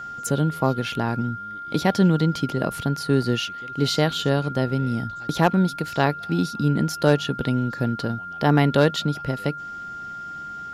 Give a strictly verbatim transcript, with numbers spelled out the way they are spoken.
vorgeschlagen. Ich hatte nur den Titel auf Französisch, Les Chercheurs d'Avenir. Ich habe mich gefragt, wie ich ihn ins Deutsche bringen könnte. Da mein Deutsch nicht perfekt